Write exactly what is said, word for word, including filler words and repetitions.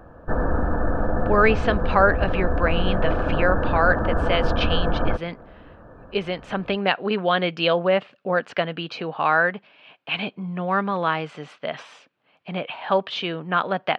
worrisome part of your brain, the fear part that says change isn't isn't something that we want to deal with, or it's going to be too hard. And it normalizes this, and it helps you not let that